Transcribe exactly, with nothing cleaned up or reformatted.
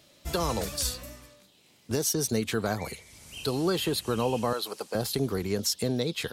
McDonald's. This is Nature Valley. Delicious granola bars with the best ingredients in nature.